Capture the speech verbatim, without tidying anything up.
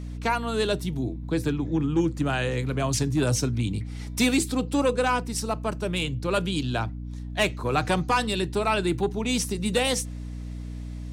canone della tivù, questa è l'ultima eh, che l'abbiamo sentita da Salvini. Ti ristrutturo gratis l'appartamento, la villa. Ecco la campagna elettorale dei populisti di destra